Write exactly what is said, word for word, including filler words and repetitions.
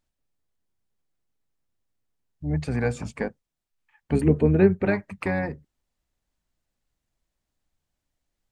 Muchas gracias, Kat. Pues lo pondré en práctica